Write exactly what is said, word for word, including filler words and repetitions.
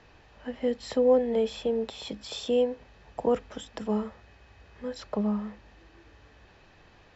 авиационная семьдесят семь корпус два москва